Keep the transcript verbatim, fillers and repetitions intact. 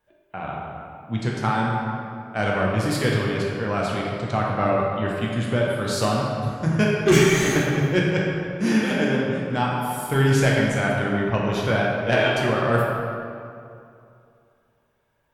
Uh, we took time out of our busy schedule yesterday, or last week to talk about your futures bet for Sun. And then not thirty seconds after we published that, that to our, our